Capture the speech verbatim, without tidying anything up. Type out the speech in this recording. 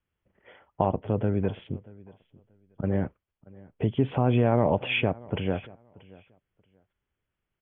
Artırabilirsin. Hani peki sadece yani atış yaptıracak.